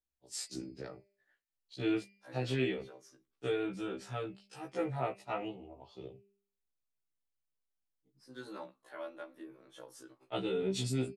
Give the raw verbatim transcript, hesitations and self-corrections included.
吃这样，就是它就是有，对对对，它它但它的汤很好喝。是就是那种台湾当地的那种小吃吗？啊，对对，就是